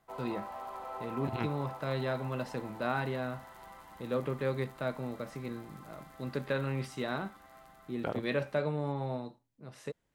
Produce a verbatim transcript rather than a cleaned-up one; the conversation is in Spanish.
ya. El último uh-huh. está ya como en la secundaria. El otro creo que está como casi que a punto de entrar a la universidad. Y el claro. primero está como, no sé,